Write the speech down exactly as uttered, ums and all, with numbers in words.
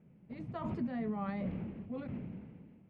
Do stuff today, right? Well, look.